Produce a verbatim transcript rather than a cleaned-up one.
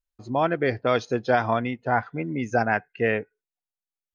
سازمان بهداشت جهانی تخمین می‌زند که